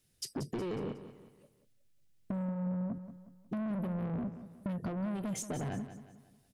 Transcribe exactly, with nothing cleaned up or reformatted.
してて、うん、今でもなんか思い出したら